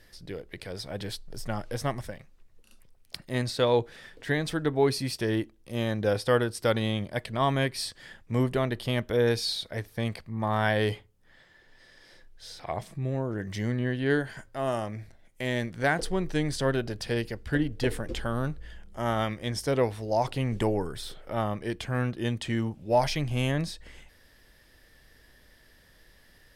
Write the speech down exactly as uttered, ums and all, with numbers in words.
to do it because I just it's not it's not my thing. And so transferred to Boise State and uh, started studying economics, moved onto campus, I think my sophomore or junior year. Um, and that's when things started to take a pretty different turn. Um, instead of locking doors, um, it turned into washing hands